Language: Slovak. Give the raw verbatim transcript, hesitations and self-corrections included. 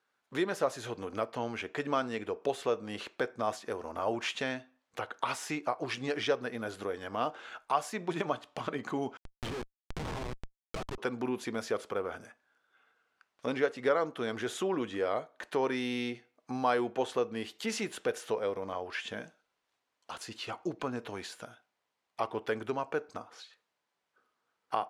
Vieme sa asi zhodnúť na tom, že keď má niekto posledných pätnásť eur na účte, tak asi, a už nie, žiadne iné zdroje nemá, asi bude mať paniku, že ten budúci mesiac prebehne. Lenže ja ti garantujem, že sú ľudia, ktorí majú posledných tisícpäťsto eur na účte a cítia úplne to isté, ako ten, kto má pätnásť. A